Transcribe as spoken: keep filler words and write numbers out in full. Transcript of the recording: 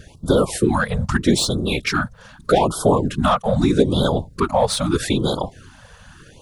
Therefore, in producing nature, God formed not only the male, but also the female.